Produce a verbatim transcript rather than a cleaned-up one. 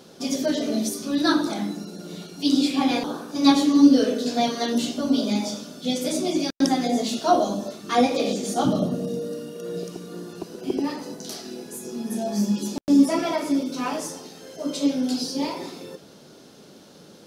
gdzie tworzymy wspólnotę. Widzisz, Heleno, te nasze mundurki mają nam przypominać, że jesteśmy związane ze szkołą, ale też ze sobą. Spędzamy razem czas, uczymy się,